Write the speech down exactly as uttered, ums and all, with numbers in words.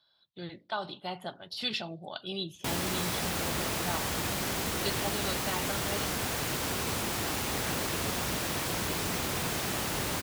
就是到底该怎么去生活。因为以前移民是没有门票，所以他就在刚开始